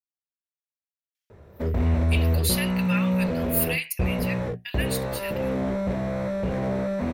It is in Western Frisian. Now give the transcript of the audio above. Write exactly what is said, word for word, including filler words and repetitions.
Yn it Konsertgebou wurdt no freedtemiddei in lunsjkonsert hâlden.